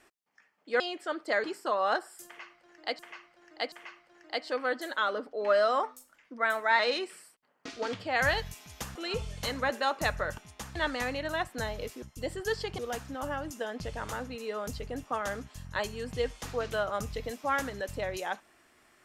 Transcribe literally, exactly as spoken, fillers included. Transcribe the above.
You need some teriyaki sauce, extra, extra, extra virgin olive oil, brown rice, one carrot, and red bell pepper. And I marinated last night. If you this is the chicken, if you'd like to know how it's done, check out my video on chicken parm. I used it for the um, chicken parm and the teriyaki.